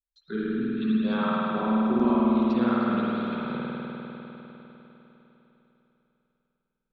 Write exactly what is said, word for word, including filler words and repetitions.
In der Papua Militärakademie ein.